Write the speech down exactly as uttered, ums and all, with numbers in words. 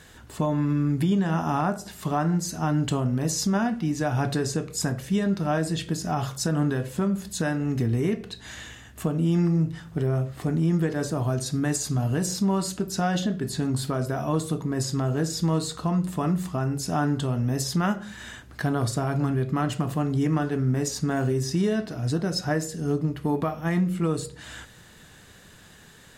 vom Wiener Arzt Franz Anton Mesmer. Dieser hatte siebzehnhundertvierunddreißig bis achtzehnhundertfünfzehn gelebt. Von ihm, oder von ihm wird das auch als Mesmerismus bezeichnet, beziehungsweise der Ausdruck Mesmerismus kommt von Franz Anton Mesmer. Man kann auch sagen, man wird manchmal von jemandem mesmerisiert, also das heißt irgendwo beeinflusst.